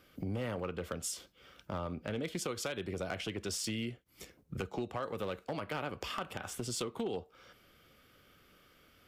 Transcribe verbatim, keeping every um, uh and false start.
man, what a difference. Um, and it makes me so excited because I actually get to see the cool part where they're like, oh my God, I have a podcast. This is so cool.